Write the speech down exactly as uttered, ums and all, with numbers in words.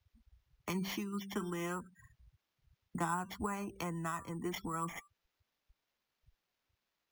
and choose to live God's way and not in this world's